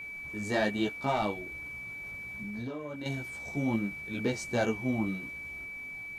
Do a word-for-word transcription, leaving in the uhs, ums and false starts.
زادي قاو دلونه فخون البسترهون